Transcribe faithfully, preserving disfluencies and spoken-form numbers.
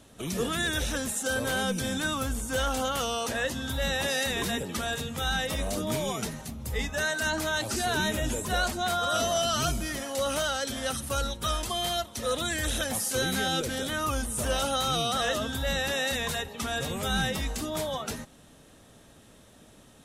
ريح السنابل والزهر الليل أجمل ما يكون إذا لها كان السهر وهل يخفى القمر ريح السنابل والزهر الليل أجمل ما يكون